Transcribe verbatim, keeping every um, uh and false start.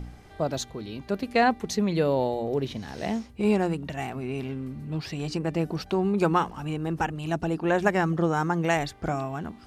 pot escollir, tot i que potser millor original, eh? Jo no dic res, vull dir, no sé, hi ha gent que té costum, jo, home, evidentment per mi la pel·lícula és la que vam rodar en anglès, però, bueno,